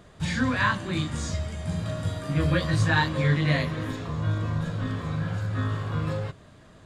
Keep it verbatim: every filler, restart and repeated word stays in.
True athletes, you can witness that here today.